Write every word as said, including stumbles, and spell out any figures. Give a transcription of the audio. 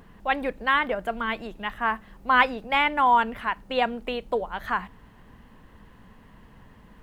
วันหยุดหน้าเดี๋ยวจะมาอีกนะคะมาอีกแน่นอนค่ะเตรียมตีตั๋วค่ะ